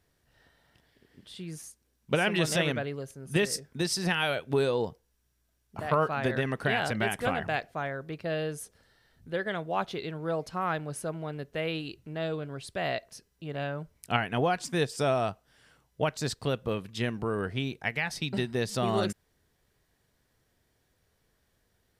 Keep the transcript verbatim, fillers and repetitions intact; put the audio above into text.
she's. But I'm just saying, this to. this is how it will backfire. hurt the Democrats yeah, and backfire. It's going to backfire because they're going to watch it in real time with someone that they know and respect. You know. All right, now watch this. Uh, watch this clip of Jim Breuer. He, I guess, he did this on.